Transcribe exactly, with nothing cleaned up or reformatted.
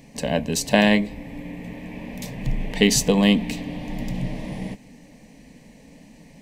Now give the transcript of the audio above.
to add this tag, paste the link,